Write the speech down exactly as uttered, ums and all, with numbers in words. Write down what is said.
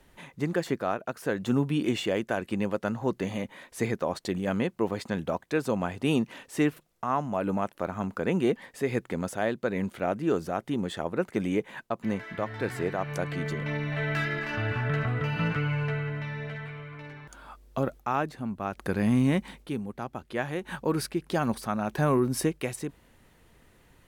जिनका शिकार अक्सर जनूबी एशियाई तारकीन वतन होते हैं। सेहत ऑस्ट्रेलिया में प्रोफेशनल डॉक्टर्स और माहिरीन सिर्फ आम मालूमात फराहम करेंगे। सेहत के मसाइल पर इनफरादी और ज़ाती मशावरत के लिए अपने डॉक्टर से राब्ता कीजिए। और आज हम बात कर रहे हैं कि मोटापा क्या है और उसके क्या नुकसानात हैं और उनसे कैसे